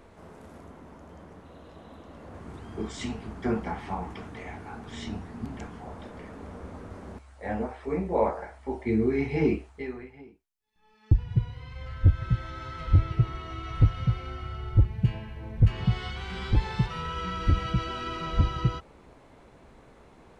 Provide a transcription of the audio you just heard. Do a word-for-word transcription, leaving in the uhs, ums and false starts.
Eu sinto tanta falta dela, eu sinto muita falta dela. Ela foi embora, porque eu errei, eu errei.